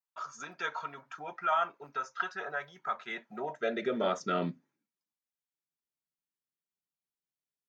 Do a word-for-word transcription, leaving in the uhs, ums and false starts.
sind der Konjunkturplan und das dritte Energiepaket notwendige Maßnahmen.